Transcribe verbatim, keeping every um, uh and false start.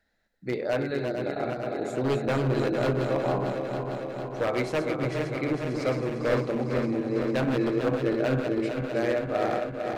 بيقلل وصول الدم للقلب طبعا، فبيسبب مشاكل كتير في الصدر والجلطة. ممكن الدم اللي بيروح للقلب مش كفاية،